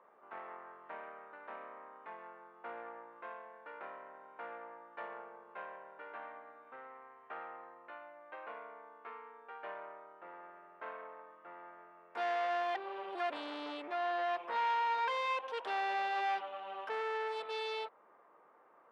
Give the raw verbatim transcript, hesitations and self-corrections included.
鳥の声聞け